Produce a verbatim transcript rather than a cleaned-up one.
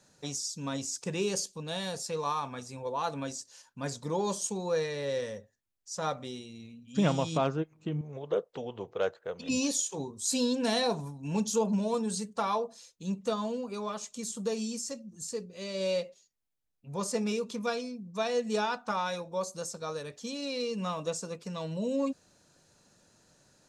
mais, mais crespo, né? Sei lá, mais enrolado, mais, mais grosso, é, sabe? Sim, é uma E fase que muda tudo praticamente. isso, sim, né? Muitos hormônios e tal. Então, eu acho que isso daí você, é, você meio que vai, vai aliar, tá? Eu gosto dessa galera aqui, não, dessa daqui não muito.